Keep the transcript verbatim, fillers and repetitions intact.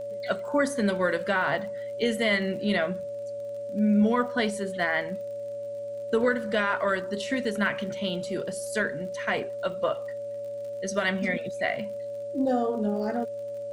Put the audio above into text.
of course, in the Word of God, is in, you know, more places than the Word of God, or the truth is not contained to a certain type of book, is what I'm hearing you say. No, no, I don't.